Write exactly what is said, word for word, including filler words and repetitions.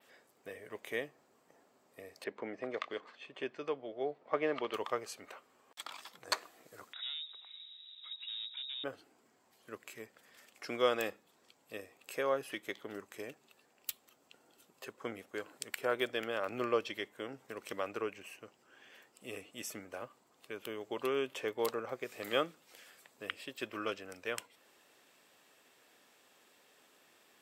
네, 이렇게 네, 제품이 생겼고요. 실제 뜯어보고 확인해 보도록 하겠습니다. 네, 이렇게 이렇게 중간에 예, 케어할 수 있게끔 이렇게 제품이 있고요. 이렇게 하게 되면 안 눌러지게끔 이렇게 만들어 줄 수 예, 있습니다. 그래서 요거를 제거를 하게 되면 네, 실제 눌러지는데요.